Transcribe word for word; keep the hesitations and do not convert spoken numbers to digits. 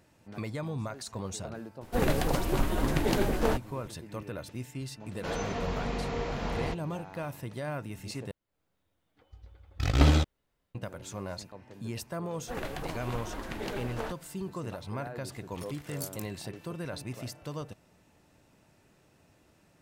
Me llamo Max Comensal. Me dedico al sector de las bicis y de las mountain bikes. Creé la marca hace ya diecisiete personas y estamos, digamos, en el top cinco de las marcas que compiten en el sector de las bicis todo